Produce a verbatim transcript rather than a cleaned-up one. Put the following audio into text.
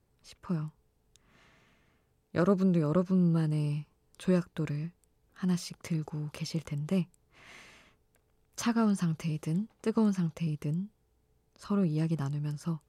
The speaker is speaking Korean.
싶어요. 여러분도 여러분만의 조약돌을 하나씩 들고 계실 텐데 차가운 상태이든 뜨거운 상태이든 서로 이야기 나누면서